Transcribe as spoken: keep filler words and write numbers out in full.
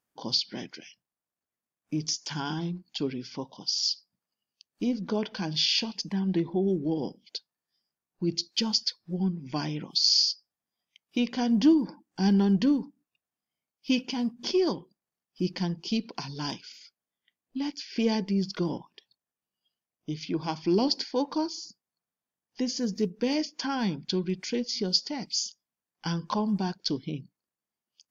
'Cause brethren, it's time to refocus. If God can shut down the whole world with just one virus, He can do and undo. He can kill, He can keep alive. Let's fear this God. If you have lost focus, this is the best time to retrace your steps and come back to Him.